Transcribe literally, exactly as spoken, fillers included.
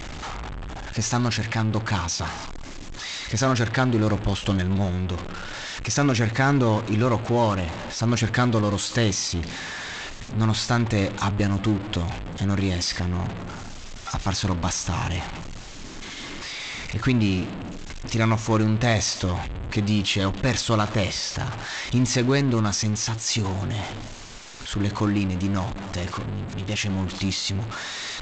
che stanno cercando casa, che stanno cercando il loro posto nel mondo, che stanno cercando il loro cuore, stanno cercando loro stessi, nonostante abbiano tutto e non riescano a farselo bastare. E quindi tirano fuori un testo che dice: ho perso la testa inseguendo una sensazione sulle colline di notte. Mi piace moltissimo